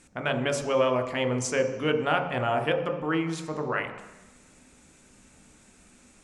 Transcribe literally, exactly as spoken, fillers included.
And then Miss Willella came and said good night, and I hit the breeze for the rain.